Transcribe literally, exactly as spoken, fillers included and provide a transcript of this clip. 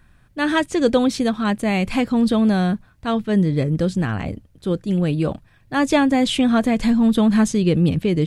那它这个东西的话，在太空中呢，大部分的人都是拿来做定位用。那这样在讯号在太空中，它是一个免费的